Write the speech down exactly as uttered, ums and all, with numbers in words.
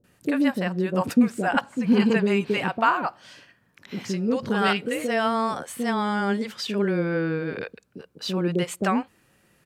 Que vient faire Dieu dans tout ça? C'est qu'il y a de la vérité à part. Donc c'est une autre vérité. C'est un, c'est un livre sur le, sur le destin.